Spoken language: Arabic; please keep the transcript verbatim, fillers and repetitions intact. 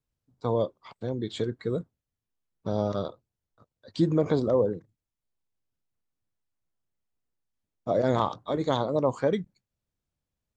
هو حاليا بيتشارك كده، فأكيد المركز الأول يعني. آه، يعني أقول لك على حاجة، أنا لو خارج